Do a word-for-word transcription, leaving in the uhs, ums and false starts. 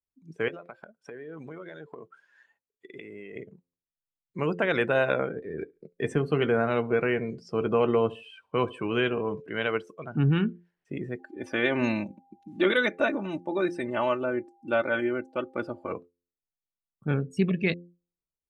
Se ve la raja, se ve muy bacán el juego. Eh, me gusta caleta, eh, ese uso que le dan a los V R en sobre todo en los juegos shooter o en primera persona. Ujú. Sí, se, se ve. mm, Yo creo que está como un poco diseñado la, vir- la realidad virtual para esos juegos. Claro, sí, porque